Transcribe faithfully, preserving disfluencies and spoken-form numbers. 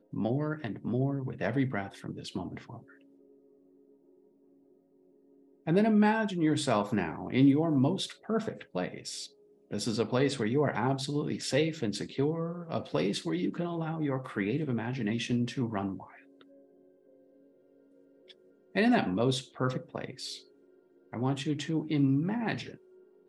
more and more with every breath from this moment forward. And then imagine yourself now in your most perfect place. This is a place where you are absolutely safe and secure, a place where you can allow your creative imagination to run wild. And in that most perfect place, I want you to imagine